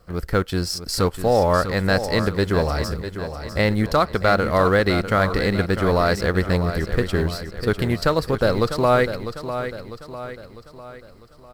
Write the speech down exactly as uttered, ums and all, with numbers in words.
with coaches with so coaches far, so and that's far, individualizing. And, that's individualizing. And you talked about it already, about trying, it already to individualize trying to everything individualize with your pitchers. So can you tell us what that looks like?